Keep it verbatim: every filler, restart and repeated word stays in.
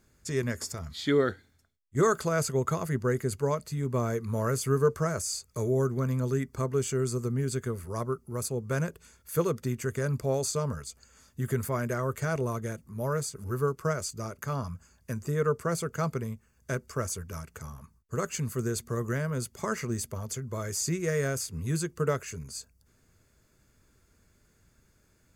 See you next time. Sure. Your Classical Coffee Break is brought to you by Morris River Press, award-winning elite publishers of the music of Robert Russell Bennett, Philip Dietrich, and Paul Summers. You can find our catalog at morris river press dot com and Theodore Presser Company at presser dot com. Production for this program is partially sponsored by C A S Music Productions.